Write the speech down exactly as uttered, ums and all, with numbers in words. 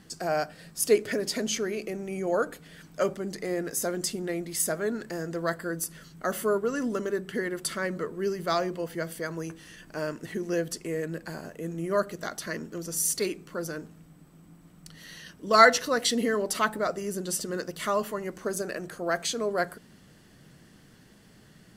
Uh, State Penitentiary in New York opened in seventeen ninety-seven, and the records are for a really limited period of time, but really valuable if you have family um, who lived in, uh, in New York at that time. It was a state prison. Large collection here, we'll talk about these in just a minute, the California Prison and Correctional Record.